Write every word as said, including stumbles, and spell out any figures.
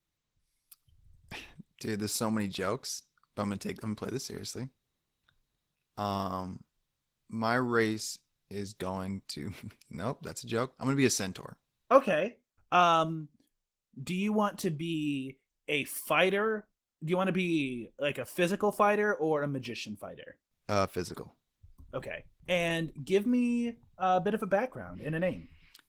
Dude, there's so many jokes, but I'm gonna take them and play this seriously. Um, my race is going to. Nope, that's a joke. I'm gonna be a centaur. Okay. Um, do you want to be a fighter? Do you want to be like a physical fighter or a magician fighter? Uh, physical. Okay. And give me a bit of a background and a name.